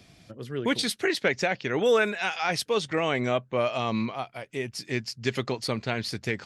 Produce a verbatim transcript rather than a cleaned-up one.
That was really Which cool. is pretty spectacular. Well, and I suppose growing up, uh, um, uh, it's it's difficult sometimes to take